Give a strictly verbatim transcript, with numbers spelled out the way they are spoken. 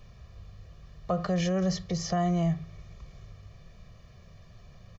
покажи расписание